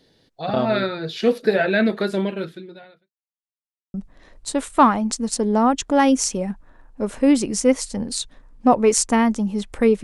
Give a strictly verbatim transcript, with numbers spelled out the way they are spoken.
Um, اه شفت اعلانه كذا مرة الفيلم ده على فكرة. to find that a large glacier, of whose existence, notwithstanding his previous